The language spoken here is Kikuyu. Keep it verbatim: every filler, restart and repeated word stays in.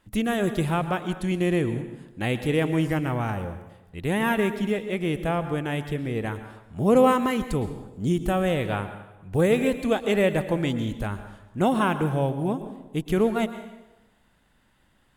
ti nayo ĩkĩhamba itu-inĩ rĩu na ĩkĩrĩa mũigana wayo. Rĩrĩa yarĩkirie ĩgĩĩta mbwe na ĩkĩmĩĩra, mũrũ wa maitũ, nyita wega. Mbwe ĩgĩtua ĩrenda kũmĩnyita, no handũ ha ũguo ĩkĩrũga